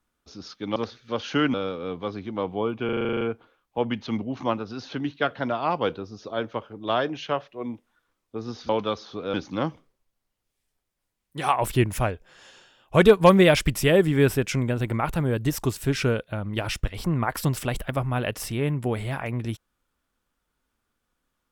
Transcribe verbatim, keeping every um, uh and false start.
Das ist genau das, was schön, äh, was ich immer wollte, Hobby zum Beruf machen. Das ist für mich gar keine Arbeit. Das ist einfach Leidenschaft und das ist genau das, äh, ist, ne? Ja, auf jeden Fall. Heute wollen wir ja speziell, wie wir es jetzt schon die ganze Zeit gemacht haben, über Diskusfische ähm, ja, sprechen. Magst du uns vielleicht einfach mal erzählen, woher eigentlich